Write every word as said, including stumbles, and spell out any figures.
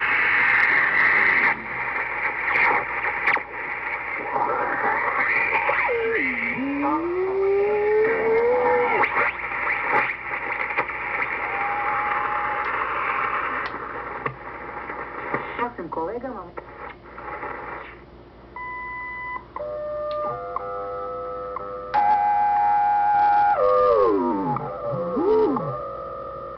Našim kolegama.